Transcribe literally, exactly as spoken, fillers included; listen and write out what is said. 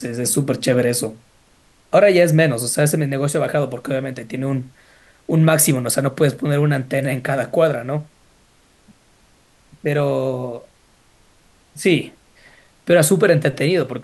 Es es súper chévere eso. Ahora ya es menos, o sea, ese negocio ha bajado porque obviamente tiene un, un máximo, ¿no? O sea, no puedes poner una antena en cada cuadra, ¿no? Pero sí, pero era súper entretenido porque